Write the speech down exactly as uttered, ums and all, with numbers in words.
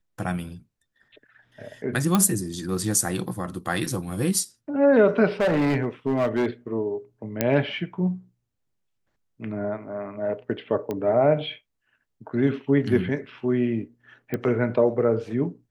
pra mim. Eu, Mas e vocês? Você já saiu pra fora do país alguma vez? é, eu até saí, eu fui uma vez para o México, na, na, na época de faculdade. Inclusive fui, Uhum. defen- fui representar o Brasil.